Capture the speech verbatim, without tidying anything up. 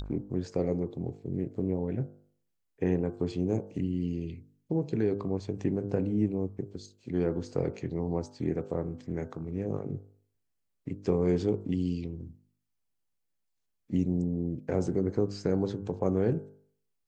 y pues está hablando como con mi, con mi abuela en la cocina y como que le dio como sentimentalismo, que pues que le hubiera gustado que mi mamá estuviera para mi primera comunión y todo eso. Y, y haz de cuenta que nosotros tenemos un Papá Noel